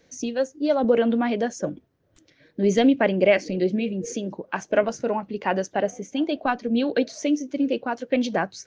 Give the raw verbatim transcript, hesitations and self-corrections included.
e elaborando uma redação. No exame para ingresso, em dois mil e vinte e cinco, as provas foram aplicadas para sessenta e quatro mil oitocentos e trinta e quatro candidatos,